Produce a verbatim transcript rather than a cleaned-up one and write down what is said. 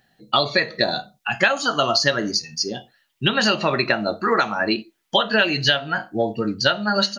El fet que, a causa de la seva llicència, només el fabricant del programari pot realitzar-ne o autoritzar-ne les